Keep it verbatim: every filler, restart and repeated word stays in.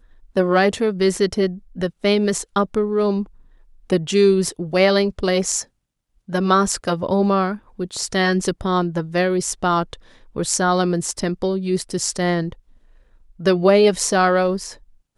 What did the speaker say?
the writer visited the famous Upper Room, the Jews' wailing place, the Mosque of Omar, which stands upon the very spot where Solomon's temple used to stand, the Way of Sorrows,